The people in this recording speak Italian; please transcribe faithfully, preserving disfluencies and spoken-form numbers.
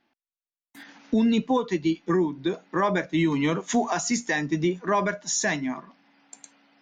Un nipote di Roode, Robert junior, fu assistente di Robert senior.